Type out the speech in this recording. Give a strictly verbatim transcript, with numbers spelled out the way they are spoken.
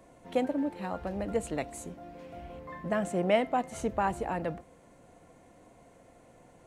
Kinderen moet helpen met dyslexie. Dankzij mijn participatie aan de